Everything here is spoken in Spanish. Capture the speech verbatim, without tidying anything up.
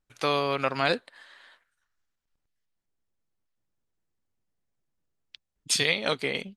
todo normal. Sí, ok.